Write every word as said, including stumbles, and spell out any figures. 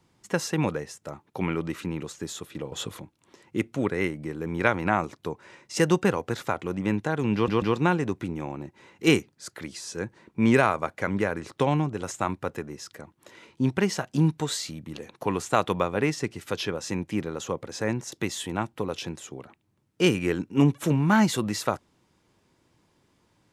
Sta assai modesta, come lo definì lo stesso filosofo. Eppure Hegel mirava in alto, si adoperò per farlo diventare un giornale d'opinione e, scrisse, mirava a cambiare il tono della stampa tedesca. Impresa impossibile con lo Stato bavarese che faceva sentire la sua presenza spesso in atto la censura. Hegel non fu mai soddisfatto